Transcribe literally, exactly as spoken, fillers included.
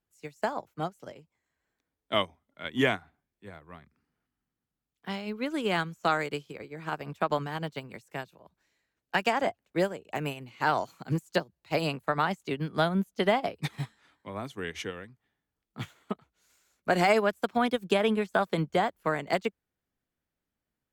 It's yourself, mostly. Oh, uh, yeah. Yeah, right. I really am sorry to hear you're having trouble managing your schedule. I get it, really. I mean, hell, I'm still paying for my student loans today. Well, that's reassuring. But hey, what's the point of getting yourself in debt for an edu-